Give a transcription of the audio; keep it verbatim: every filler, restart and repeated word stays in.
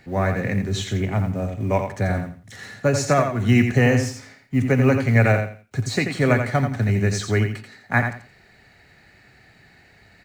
wider industry and the lockdown. Let's start with you, Piers. You've been looking at a particular company this week, Act